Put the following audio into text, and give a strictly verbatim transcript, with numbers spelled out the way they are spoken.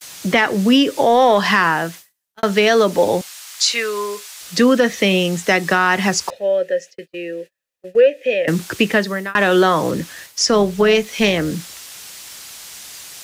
that we all have available to do the things that God has called us to do with Him, because we're not alone. So with Him.